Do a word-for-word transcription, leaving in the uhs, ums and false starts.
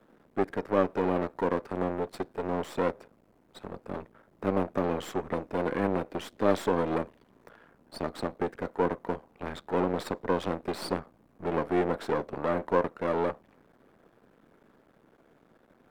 pitkät valtionlainakorothan on nyt sitten nousseet, sanotaan, tämän taloussuhdanteen ennätystasoilla. Saksan pitkä korko lähes kolmessa prosentissa, milloin viimeksi oltu näin korkealla.